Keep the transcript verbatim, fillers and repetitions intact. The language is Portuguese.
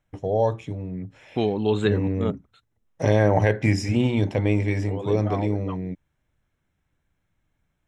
rock, um, Pô, Lozeno. Ah, um, é, um rapzinho também de vez em pô, quando legal, ali, legal. um